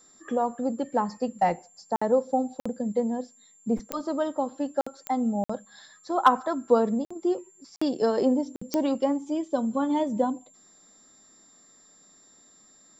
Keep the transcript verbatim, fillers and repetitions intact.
clogged with the plastic bags, styrofoam food containers, disposable coffee cups, and more. So after burning the see uh, in this picture, you can see someone has dumped